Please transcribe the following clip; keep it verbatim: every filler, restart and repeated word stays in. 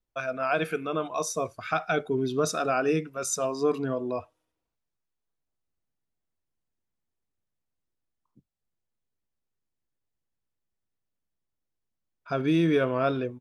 انا عارف ان انا مقصر في حقك ومش بسأل عليك، بس اعذرني والله. حبيبي يا معلم.